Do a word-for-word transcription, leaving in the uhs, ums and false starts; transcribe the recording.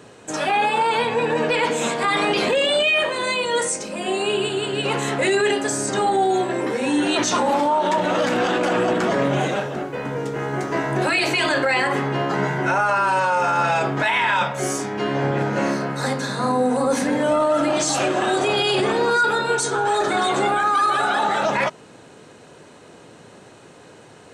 And here I'll stay, oh, let the storm rage on. Who are you feeling, Brad? Uh, Babs. My power flows through the oven to the ground.